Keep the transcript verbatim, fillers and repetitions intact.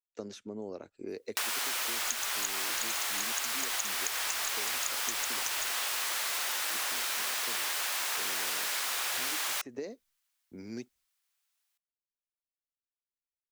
danışmanı olarak e, Executive e, yönetici yapımcı olan ateşi var. E, her ikisi de müthiş